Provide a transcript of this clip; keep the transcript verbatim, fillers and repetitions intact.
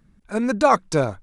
And the doctor.